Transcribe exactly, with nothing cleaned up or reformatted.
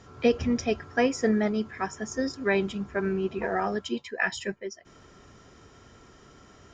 It can take place in many processes ranging from meteorology to astrophysics.